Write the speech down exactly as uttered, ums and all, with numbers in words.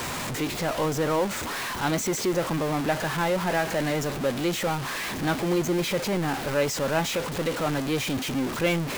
Victor Ozeroff amesisitiza kwamba mamlaka hayo haraka yanaweza kubadilishwa na kumuidhinisha tena rais wa Russia kupeleka wanajeshi nchini Ukraine